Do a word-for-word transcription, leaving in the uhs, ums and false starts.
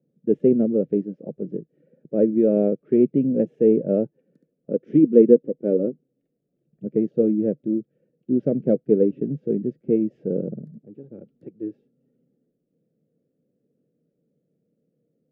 the same number of faces opposite. But if you are creating, let's say, a, a three-bladed propeller, okay, so you have to do some calculations. So in this case, uh, I'm just going to take this